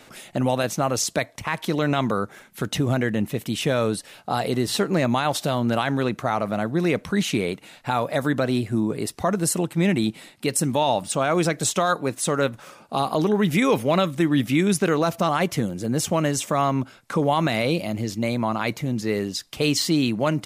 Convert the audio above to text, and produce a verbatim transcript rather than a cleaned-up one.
And while that's not a spectacular number for two hundred fifty shows, uh, it is certainly a milestone that I'm really proud of. And I really appreciate how everybody who is part of this little community gets involved. So I always like to start with sort of uh, a little review of one of the reviews that are left on iTunes. And this one is from Kawame, and his name on iTunes is K C one